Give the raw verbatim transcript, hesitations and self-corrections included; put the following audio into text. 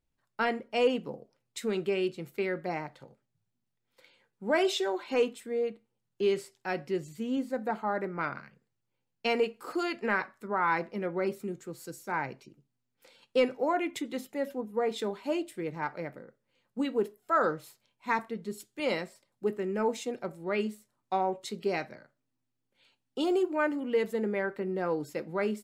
unable to engage in fair battle. Racial hatred is a disease of the heart and mind, and it could not thrive in a race-neutral society. In order to dispense with racial hatred, however, we would first have to dispense with the notion of race altogether. Anyone who lives in America knows that race